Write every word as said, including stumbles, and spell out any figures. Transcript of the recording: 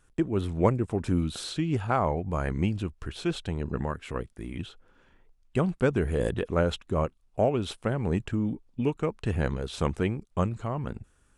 It was wonderful to see how, by means of persisting in remarks like these, young Featherhead at last got all his family to look up to him as something uncommon.